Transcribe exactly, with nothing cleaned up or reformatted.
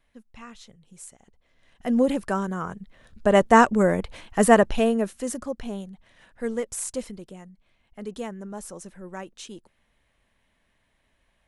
of passion, he said, and would have gone on, but at that word, as at a pang of physical pain, her lips stiffened again, and again the muscles of her right cheek